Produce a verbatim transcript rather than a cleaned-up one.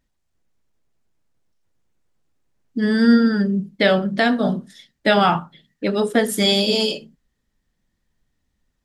Hum, então tá bom. Então, ó, eu vou fazer.